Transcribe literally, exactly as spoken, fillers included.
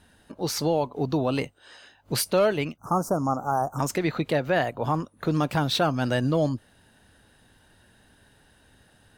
och svag och dålig. Och Sterling, han känner man, äh, han ska vi skicka iväg och han kunde man kanske använda i någon